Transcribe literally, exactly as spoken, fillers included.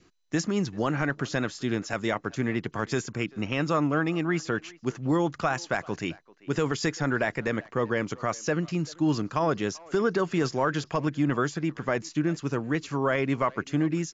This means one hundred percent of students have the opportunity to participate in hands-on learning and research with world-class faculty. With over six hundred academic programs across seventeen schools and colleges, Philadelphia's largest public university provides students with a rich variety of opportunities